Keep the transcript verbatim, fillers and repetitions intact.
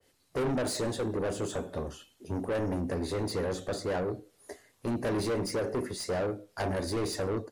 Té inversions en diversos sectors, incloent-ne intel·ligència aeroespacial, intel·ligència artificial, energia i salut,